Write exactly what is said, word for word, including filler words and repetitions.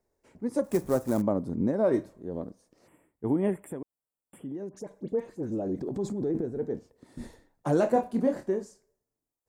Μην σας ποιες προάθλημα πάνω τους. Ναι, λαλί του, για πάνω τους. Εγώ είμαι εξακόσιες χιλιάδες παίχτες, λαλί του. Όπως μου το είπες, ρε παιδί. Αλλά κάποιοι παίχτες